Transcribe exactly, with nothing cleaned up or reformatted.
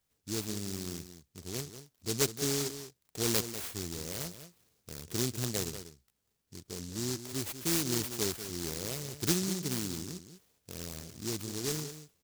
이어진 곡은 로버트 골렉스의 드림 탐버린, 그리고 리 크리스티 윌소스의 드림 드림, 이어진 곡은